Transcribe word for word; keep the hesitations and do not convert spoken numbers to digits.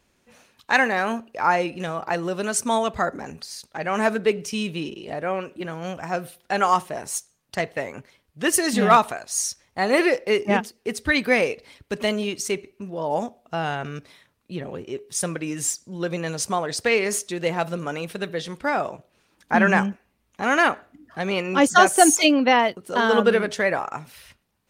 I don't know. I, you know, I live in a small apartment. I don't have a big T V. I don't, you know, have an office type thing. This is your yeah. office. And it, it yeah. it's, it's pretty great. But then you say, well, um, you know, if somebody's living in a smaller space, do they have the money for the Vision Pro? I don't mm-hmm. know. I don't know. I mean, I saw something that it's a little um, bit of a trade-off.